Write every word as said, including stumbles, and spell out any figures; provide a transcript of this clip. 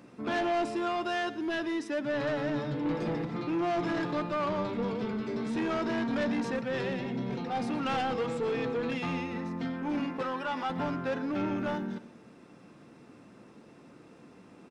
Pero si Odette me dice ven, lo dejo todo. Si Odette me dice ven, a su lado soy feliz. Un programa con ternura